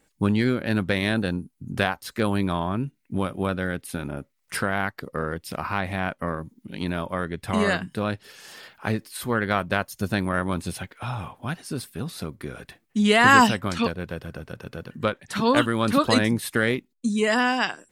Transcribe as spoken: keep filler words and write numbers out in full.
when you're in a band and that's going on, wh- whether it's in a track or it's a hi-hat or, you know, or a guitar yeah. delay, I swear to God, that's the thing where everyone's just like, oh, why does this feel so good? Yeah. It's like going to- da, da, da, da, da, da, da, da. But to- everyone's to- playing straight. Yeah.